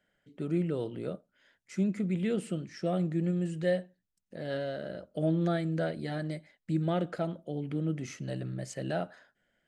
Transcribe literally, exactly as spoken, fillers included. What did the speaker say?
sektörüyle oluyor. Çünkü biliyorsun şu an günümüzde e, online'da yani bir markan olduğunu düşünelim mesela.